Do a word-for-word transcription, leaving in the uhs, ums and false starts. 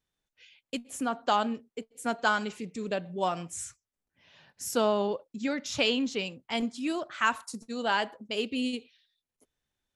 it's not done. It's not done if you do that once. So you're changing, and you have to do that maybe